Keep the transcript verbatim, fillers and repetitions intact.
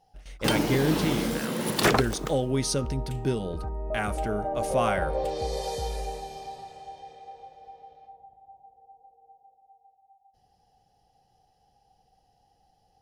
And I guarantee you, there's always something to build after a fire.